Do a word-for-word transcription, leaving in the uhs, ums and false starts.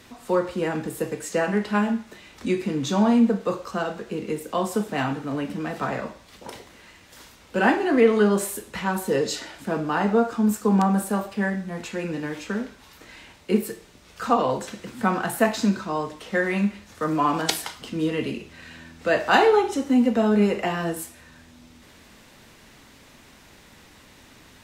four p m Pacific Standard Time. You can join the book club. It is also found in the link in my bio. But I'm going to read a little passage from my book, Homeschool Mama Self-Care, Nurturing the Nurturer. It's called, from a section called Caring for Mama's Community. But I like to think about it as